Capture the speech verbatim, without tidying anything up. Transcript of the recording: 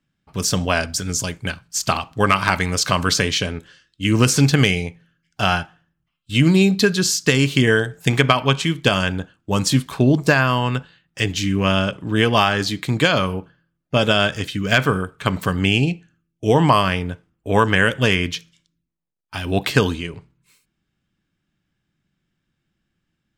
with some webs and is like, no, stop. We're not having this conversation. You listen to me. Uh, you need to just stay here. Think about what you've done. Once you've cooled down and you uh, realize you can go. But uh, if you ever come for me or mine or Merritt Lage, I will kill you.